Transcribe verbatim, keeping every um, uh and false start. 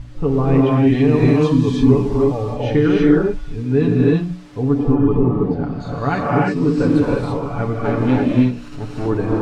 Elijah down to a brook called Cherith, and then, then over to a woman's house. All right? Let's see what that's all about. Have a great week. Look forward to it.